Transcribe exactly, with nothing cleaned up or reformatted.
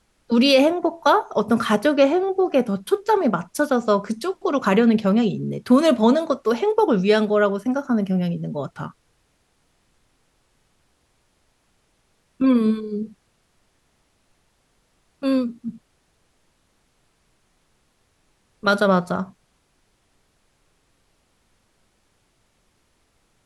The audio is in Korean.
우리의 행복과 어떤 가족의 행복에 더 초점이 맞춰져서 그쪽으로 가려는 경향이 있네. 돈을 버는 것도 행복을 위한 거라고 생각하는 경향이 있는 것 같아. 음, 음, 맞아, 맞아.